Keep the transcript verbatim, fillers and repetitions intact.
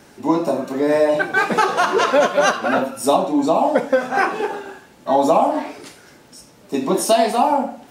Goûte à peu près neuf, dix heures, douze heures, onze heures. T'es debout de seize heures.